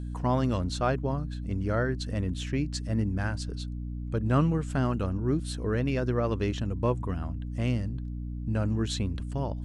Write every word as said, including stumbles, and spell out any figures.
crawling on sidewalks, in yards, and in streets, and in masses. But none were found on roofs or any other elevation above ground, and none were seen to fall.